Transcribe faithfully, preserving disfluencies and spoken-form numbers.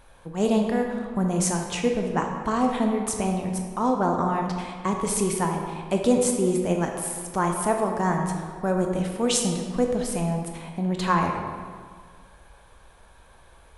weighed anchor when they saw a troop of about five hundred Spaniards, all well armed, at the seaside. Against these they let fly several guns, wherewith they forced them to quit the sands and retire.